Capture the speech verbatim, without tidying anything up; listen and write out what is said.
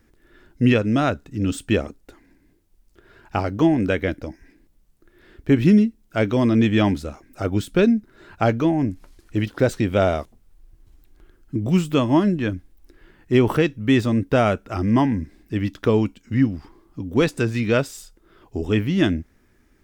Mi ad mat in o spiat. Ar gant da gantan. Pep hini a gant an eviamza. A gouspen a gant evit klaskri var. Gous da randj e o c'het bez an tad a mam evit kaout viou. Gwest a zigas o revian.